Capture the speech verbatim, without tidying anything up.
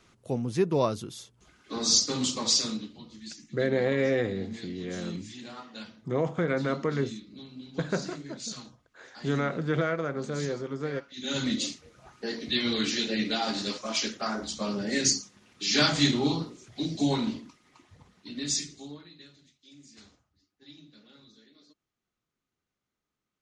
como os idosos. Nós estamos passando do ponto de vista Bene, eh, sì, eh. No, era Nápoles. Yo la, yo la verdad no sabía, solo sabía. Pirâmide, a epidemiologia da idade, da faixa etária dos paranaenses, já virou um cone. E nesse cone, dentro de quinze, trinta anos, aí nós